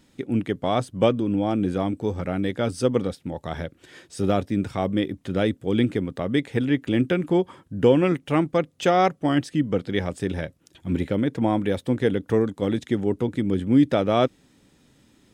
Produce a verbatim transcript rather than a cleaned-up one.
कि उनके पास बदउनवान निज़ाम को हराने का ज़बरदस्त मौका है। सदारती इंतखाब में इब्तदाई पोलिंग के मुताबिक हिलरी क्लिंटन को डोनाल्ड ट्रंप पर चार पॉइंट्स की बरतरी हासिल है। अमेरिका में तमाम रियासतों के इलेक्टोरल कॉलेज के वोटों की मजमूई तादाद